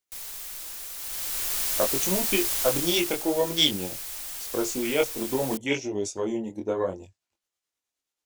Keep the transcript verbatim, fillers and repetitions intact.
«А почему ты об ней такого мнения?» – спросил я, с трудом удерживая свое негодование.